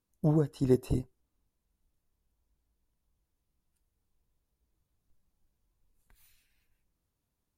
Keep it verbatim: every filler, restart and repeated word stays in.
Où a-t-il été ?